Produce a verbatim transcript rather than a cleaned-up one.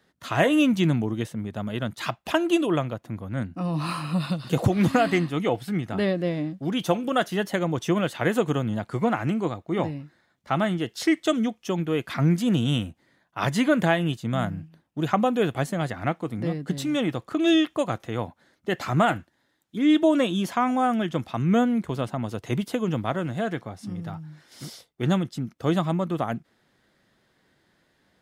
다행인지는 모르겠습니다만 이런 자판기 논란 같은 거는 어. 이렇게 공론화된 적이 없습니다. 네네. 우리 정부나 지자체가 뭐 지원을 잘해서 그러느냐 그건 아닌 것 같고요. 네. 다만 이제 칠 점 육 정도의 강진이 아직은 다행이지만 음. 우리 한반도에서 발생하지 않았거든요. 네네. 그 측면이 더 클 것 같아요. 근데 다만 일본의 이 상황을 좀 반면교사 삼아서 대비책은 좀 마련을 해야 될 것 같습니다. 음. 왜냐하면 지금 더 이상 한반도도 안